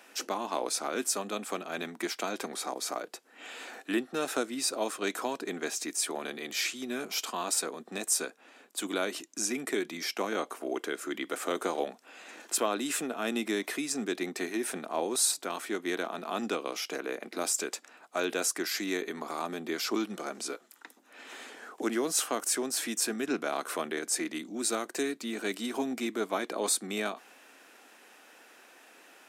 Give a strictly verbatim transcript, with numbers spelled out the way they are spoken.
Sparhaushalt, sondern von einem Gestaltungshaushalt. Lindner verwies auf Rekordinvestitionen in Schiene, Straße und Netze. Zugleich sinke die Steuerquote für die Bevölkerung. Zwar liefen einige krisenbedingte Hilfen aus, dafür werde an anderer Stelle entlastet. All das geschehe im Rahmen der Schuldenbremse. Unionsfraktionsvize Middelberg von der C D U sagte, die Regierung gebe weitaus mehr